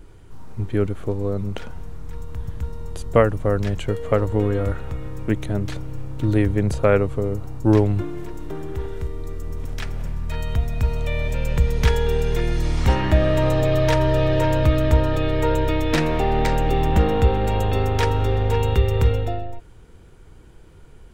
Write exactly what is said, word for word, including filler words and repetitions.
beautiful, and it's part of our nature, part of who we are. We can't live inside of a room.